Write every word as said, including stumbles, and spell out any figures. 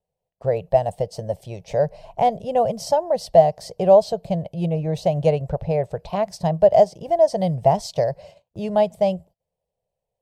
great benefits in the future. And, you know, in some respects, it also can, you know, you're saying getting prepared for tax time, but as even as an investor, you might think,